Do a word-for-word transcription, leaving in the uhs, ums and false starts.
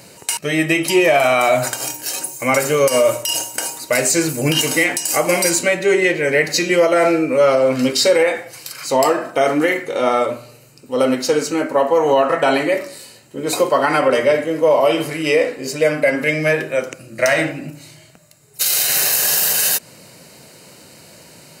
तो ये देखिए हमारा जो स्पाइसेस भून चुके हैं। अब हम इसमें जो ये रेड चिली वाला मिक्सर है, सॉल्ट टर्मरिक वाला मिक्सर, इसमें प्रॉपर वाटर डालेंगे क्योंकि इसको पकाना पड़ेगा, क्योंकि ऑयल फ्री है इसलिए हम टेम्परिंग में ड्राई